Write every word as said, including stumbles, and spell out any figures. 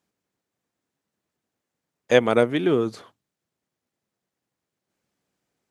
É maravilhoso.